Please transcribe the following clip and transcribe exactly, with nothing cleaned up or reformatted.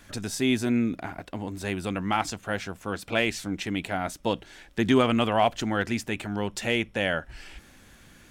to the season. I wouldn't say he was under massive pressure first place from Tsimikas, but they do have another option where at least they can rotate there.